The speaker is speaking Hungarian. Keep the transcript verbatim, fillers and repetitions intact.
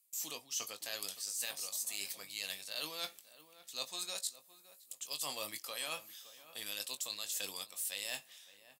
fura húsokat árulnak, ez a zebra steak, meg ilyeneket árulnak, és lapozgatsz, és ott van valami kaja, amivel ott van Nagyferónak a feje,